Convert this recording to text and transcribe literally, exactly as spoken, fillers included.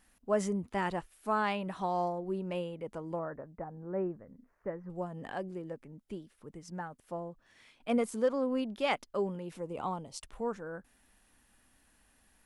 "Wasn't that a fine haul we made at the Lord of Dunlavin's?" says one ugly-looking thief with his mouth full, "and it's little we'd get only for the honest porter."